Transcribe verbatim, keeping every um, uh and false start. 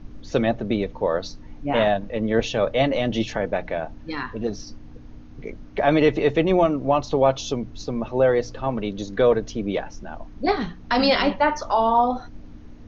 Samantha Bee, of course, yeah. and, and your show, and Angie Tribeca. Yeah. It is, I mean, if, if anyone wants to watch some, some hilarious comedy, just go to T B S now. Yeah. I mean, I, that's all